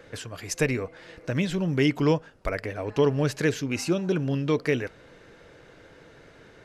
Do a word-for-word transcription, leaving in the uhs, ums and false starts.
de su magisterio. También son un vehículo para que el autor muestre su visión del mundo que le